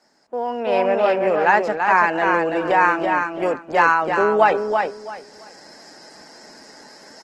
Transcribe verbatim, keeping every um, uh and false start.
ช่วงนี้เป็นวันหยุดราชการนะรู้หรือยังหยุดยาวด้วย